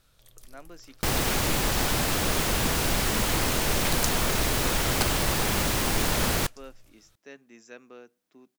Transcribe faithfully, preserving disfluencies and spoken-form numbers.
Number sequence. Birth is ten December two